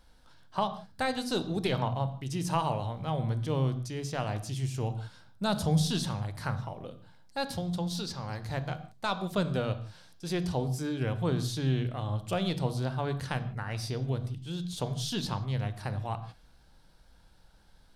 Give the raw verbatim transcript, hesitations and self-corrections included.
好，大概就这五点哈哦，笔记抄好了哈，那我们就接下来继续说。那从市场来看好了，那从从市场来看，大大部分的这些投资人或者是呃专业投资人，他会看哪一些问题？就是从市场面来看的话，